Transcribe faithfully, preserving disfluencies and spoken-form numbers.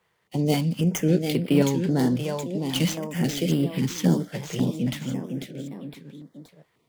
And then interrupted, and then the, interrupted old man, the old man, just as she herself had been interrupted.